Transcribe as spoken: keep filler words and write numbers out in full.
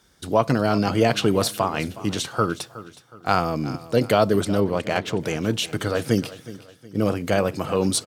walking around now. He actually was fine. He just hurt. Um, thank God there was no like actual damage, because I think, you know, with a guy like Mahomes,